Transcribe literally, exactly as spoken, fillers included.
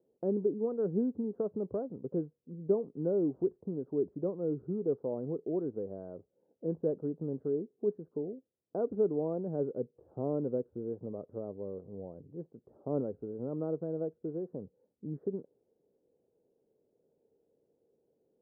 And but you wonder, who can you trust in the present? Because you don't know which team is which. You don't know who they're following, what orders they have. And so that creates some intrigue, which is cool. Episode one has a ton of exposition about Traveler one. Just a ton of exposition. I'm not a fan of exposition. You shouldn't